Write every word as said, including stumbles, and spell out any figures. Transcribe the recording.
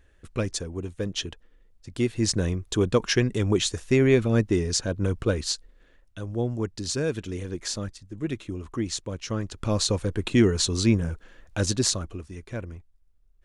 if Plato would have ventured to give his name to a doctrine in which the theory of ideas had no place, and one would deservedly have excited the ridicule of Greece by trying to pass off Epicurus or Zeno as a disciple of the Academy.